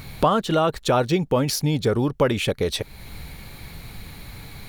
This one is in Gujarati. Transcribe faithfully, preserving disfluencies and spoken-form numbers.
પાંચ લાખ ચાર્જિંગ પોઇન્ટ્સની જરૂર પડી શકે છે.